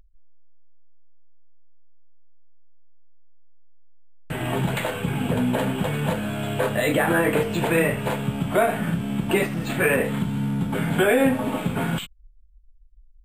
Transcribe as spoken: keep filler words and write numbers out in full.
Hey gamin, qu'est-ce que tu fais? Quoi? Qu'est-ce que tu fais? Tu fais?